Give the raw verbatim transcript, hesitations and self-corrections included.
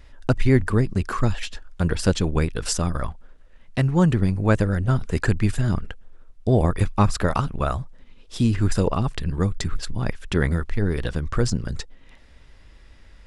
appeared greatly crushed under such a weight of sorrow, and wondering whether or not they could be found, or if Oscar Otwell, he who so often wrote to his wife during her period of imprisonment,